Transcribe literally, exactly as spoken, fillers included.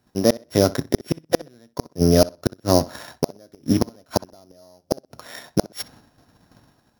근데 제가 그때 실패를 했거든요. 그래서 만약에 이번에 간다면 꼭 나